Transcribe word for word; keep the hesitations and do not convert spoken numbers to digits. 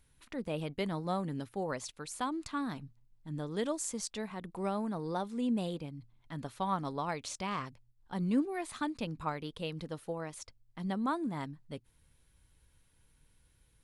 After they had been alone in the forest for some time, and the little sister had grown a lovely maiden, and the fawn a large stag, a numerous hunting party came to the forest, and among them the